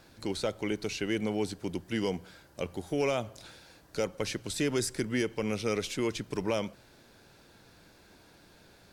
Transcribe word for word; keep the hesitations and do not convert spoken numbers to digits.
ko vsako leto še vedno vozi pod vplivom alkohola, kar pa še posebej skrbi, je pa naraščujoči problem.